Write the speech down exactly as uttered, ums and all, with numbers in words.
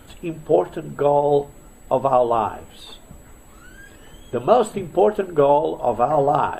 important goal of our lives. The most important goal of our lives